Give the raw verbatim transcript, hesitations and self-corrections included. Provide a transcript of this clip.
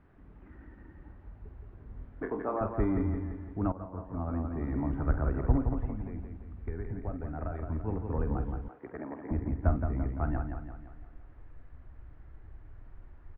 Me contaba hace una hora aproximadamente Montserrat Cabello, ¿cómo es posible que de vez en cuando en la radio, con todos los problemas que tenemos en este instante en España,